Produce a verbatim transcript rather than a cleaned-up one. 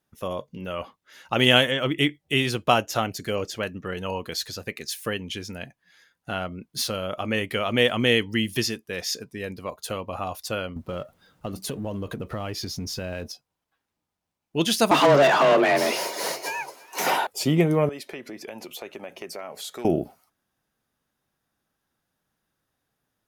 I thought, no. I mean, I, I, it is a bad time to go to Edinburgh in August because I think it's Fringe, isn't it? Um, so I may go. I may. I may revisit this at the end of October, half term. But I took one look at the prices and said, "We'll just have a holiday at home, Amy." So you're going to be one of these people who ends up taking their kids out of school?